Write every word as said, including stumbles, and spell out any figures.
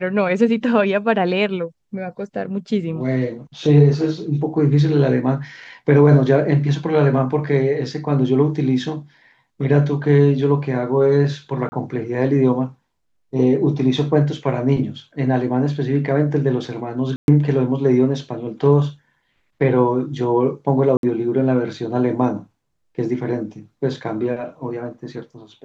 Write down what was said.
Pero no, ese sí todavía para leerlo, me va a costar muchísimo. Bueno, sí, eso es un poco difícil el alemán, pero bueno, ya empiezo por el alemán porque ese cuando yo lo utilizo, mira tú que yo lo que hago es, por la complejidad del idioma, eh, utilizo cuentos para niños, en alemán específicamente el de los hermanos Grimm, que lo hemos leído en español todos, pero yo pongo el audiolibro en la versión alemana, que es diferente, pues cambia obviamente ciertos aspectos.